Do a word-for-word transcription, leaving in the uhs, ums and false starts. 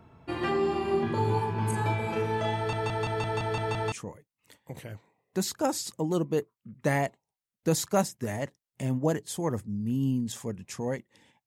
Detroit. Okay. Discuss a little bit that, discuss that and what it sort of means for Detroit